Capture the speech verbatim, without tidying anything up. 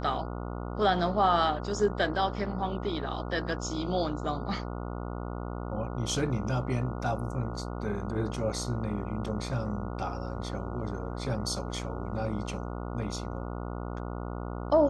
到，不然的话就是等到天荒地老，等个寂寞，你知道吗？哦，你所以你那边大部分的人都是做室内的运动，像打篮球或者像手球那一种类型吗？哦，